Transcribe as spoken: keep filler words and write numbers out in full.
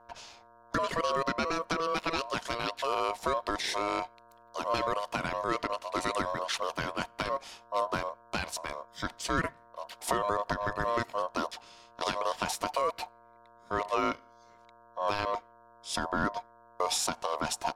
Amikor én oda mentem, én nekem egyetlen egy fontos in-memory terem volt, amit így az agyamban ismételgettem minden percben ötször. Fölmondtam magamnak, mint egy, egy emlékeztetőt, hogy nem szabad összetéveszthetni